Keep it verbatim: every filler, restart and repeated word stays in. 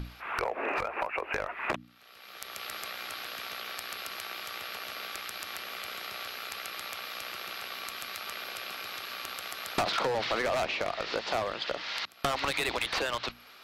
Golf, uh, Marshall Sierra. That's cool. Have you got that shot of the tower and stuff? I'm gonna get it when you turn onto